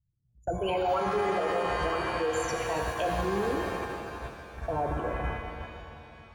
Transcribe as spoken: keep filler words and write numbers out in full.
Something I want to do is I don't want this to have any audio.